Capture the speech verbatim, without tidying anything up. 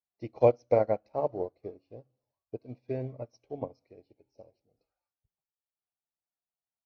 Die Kreuzberger Taborkirche wird im Film als Thomaskirche bezeichnet.